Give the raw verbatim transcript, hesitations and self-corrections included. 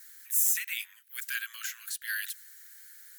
sitting with that emotional experience.